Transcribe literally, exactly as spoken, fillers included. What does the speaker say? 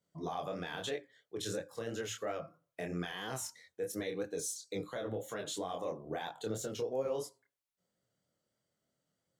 Lava Magic, which is a cleanser, scrub, and mask that's made with this incredible French lava wrapped in essential oils.